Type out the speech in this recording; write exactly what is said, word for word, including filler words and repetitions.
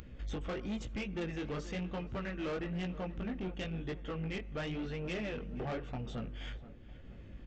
So for each peak there is a Gaussian component, Lorentzian component. You can determine it by using a void function.